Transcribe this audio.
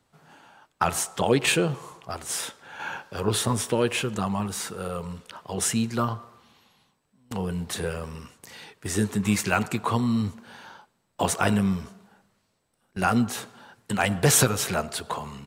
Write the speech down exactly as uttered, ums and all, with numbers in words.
als Deutsche, als Russlandsdeutsche, damals ähm, Aussiedler. Und ähm, wir sind in dieses Land gekommen, aus einem Land in ein besseres Land zu kommen.